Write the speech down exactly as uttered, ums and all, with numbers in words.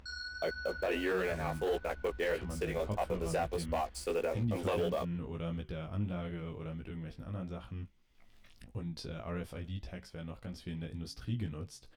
about a year and a half old MacBook Air that's sitting on top of the Zappos box, so that I'm, I'm leveled up. Oder mit der Anlage oder mit irgendwelchen anderen Sachen. Und äh, R F I D-Tags werden auch ganz viel in der Industrie genutzt.